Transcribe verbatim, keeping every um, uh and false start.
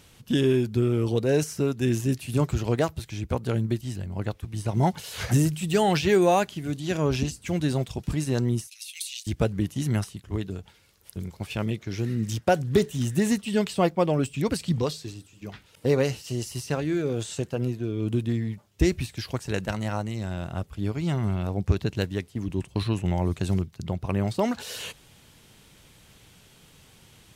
de Rodez, des étudiants que je regarde, parce que j'ai peur de dire une bêtise, là, ils me regardent tout bizarrement, des étudiants en G E A, qui veut dire gestion des entreprises et administration, si je dis pas de bêtises. Merci Chloé de, de me confirmer que je ne dis pas de bêtises. Des étudiants qui sont avec moi dans le studio, parce qu'ils bossent, ces étudiants. Et ouais, c'est, c'est sérieux euh, cette année de, de D U T, puisque je crois que c'est la dernière année euh, a priori, hein, avant peut-être la vie active ou d'autres choses, on aura l'occasion de, peut-être d'en parler ensemble.